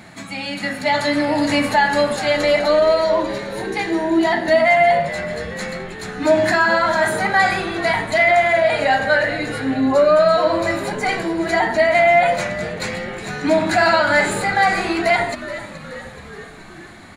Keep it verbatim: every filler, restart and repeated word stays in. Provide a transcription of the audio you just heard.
De faire de nous des femmes objets, mais oh, foutez-nous la paix. Mon corps, c'est ma liberté, après tout, oh, mais foutez-nous la paix. Mon corps, c'est ma liberté.